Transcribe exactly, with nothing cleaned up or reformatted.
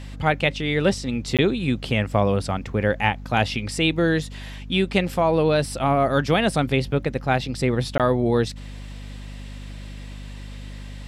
podcatcher you're listening to. You can follow us on Twitter at Clashing Sabers. You can follow us uh, or join us on Facebook at the Clashing Sabers Star Wars